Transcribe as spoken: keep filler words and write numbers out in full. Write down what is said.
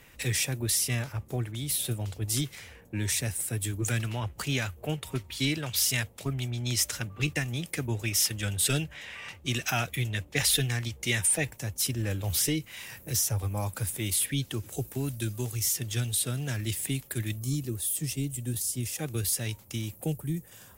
Chagossien a pour lui, ce vendredi, le chef du gouvernement a pris à contre-pied l'ancien Premier ministre britannique Boris Johnson. Il a une personnalité infecte, a-t-il lancé. Sa remarque fait suite aux propos de Boris Johnson à l'effet que le deal au sujet du dossier Chagos a été conclu